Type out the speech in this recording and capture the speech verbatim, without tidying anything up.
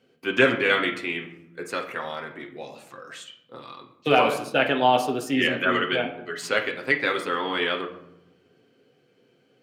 the Devin Downey team at South Carolina beat Walla first. Um, so that was the second loss of the season. Yeah, that would have been yeah. their second. I think that was their only other